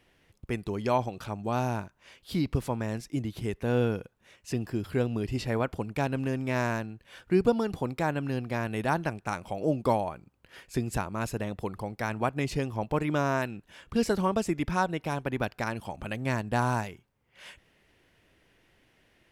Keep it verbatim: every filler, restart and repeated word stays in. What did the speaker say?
เป็นตัวย่อของคำว่า Key Performance Indicator ซึ่งคือเครื่องมือที่ใช้วัดผลการดำเนินงานหรือประเมินผลการดำเนินงานในด้านต่างๆขององค์กรซึ่งสามารถแสดงผลของการวัดในเชิงของปริมาณเพื่อสะท้อนประสิทธิภาพในการปฏิบัติการของพนักงานได้